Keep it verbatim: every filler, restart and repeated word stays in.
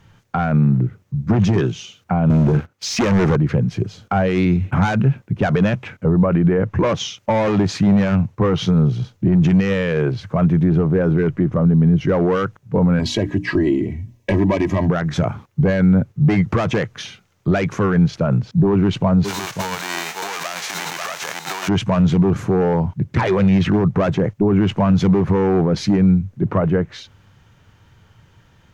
and bridges and Sierra River defenses. I had the cabinet, everybody there, plus all the senior persons, the engineers, quantities of affairs, various people from the Ministry of Work, Permanent Secretary, everybody from Bragsa. Then big projects, like for instance, those responsible for responsible for the Taiwanese Road project, those responsible for overseeing the projects